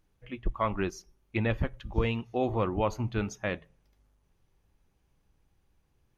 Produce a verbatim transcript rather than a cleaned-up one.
directly to Congress, in effect going over Washington's head.